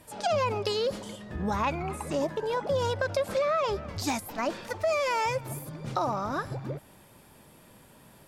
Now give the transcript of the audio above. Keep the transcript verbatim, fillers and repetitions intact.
Candy. One sip and you'll be able to fly, just like the birds. Or